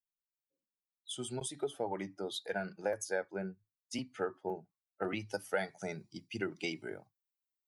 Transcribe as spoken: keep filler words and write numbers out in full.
Sus músicos favoritos eran Led Zeppelin, Deep Purple, Aretha Franklin y Peter Gabriel.